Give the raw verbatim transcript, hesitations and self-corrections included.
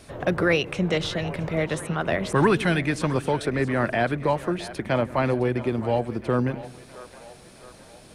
a great condition compared to some others. We're really trying to get some of the folks that maybe aren't avid golfers to kind of find a way to get involved with the tournament.